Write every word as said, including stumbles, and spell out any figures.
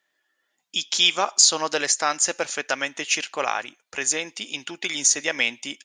I kiva sono delle stanze perfettamente circolari, presenti in tutti gli insediamenti